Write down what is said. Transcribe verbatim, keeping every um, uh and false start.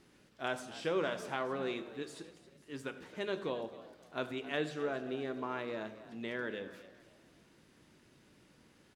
us, showed us how really this is the pinnacle of the Ezra-Nehemiah narrative.